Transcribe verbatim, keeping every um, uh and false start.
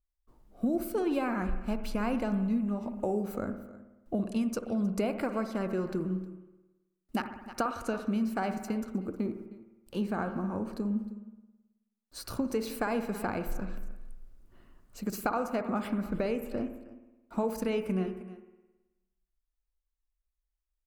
Hoeveel jaar heb jij dan nu nog over om in te ontdekken wat jij wilt doen? Nou, tachtig min vijfentwintig moet ik het nu even uit mijn hoofd doen. Als het goed is, vijfenvijftig. Als ik het fout heb, mag je me verbeteren. Hoofdrekenen.